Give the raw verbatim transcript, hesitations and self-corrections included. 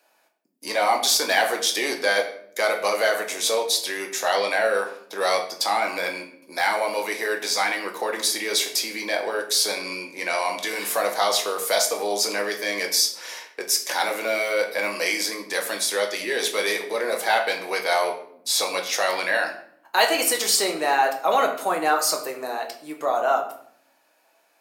you know, I'm just an average dude that got above average results through trial and error throughout the time. And now I'm over here designing recording studios for T V networks, and, you know, I'm doing front of house for festivals and everything. It's it's kind of an, uh, an amazing difference throughout the years, but it wouldn't have happened without so much trial and error. I think it's interesting that I want to point out something that you brought up.